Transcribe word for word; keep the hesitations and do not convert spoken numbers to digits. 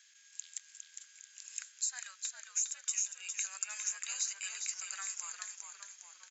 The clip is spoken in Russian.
Салют, салют, что тяжелее, килограмм железа или килограмм ваты?